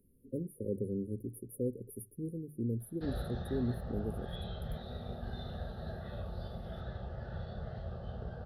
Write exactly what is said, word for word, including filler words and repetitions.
Die Anforderung wird die zurzeit existierende Finanzierungsstruktur nicht mehr gerecht.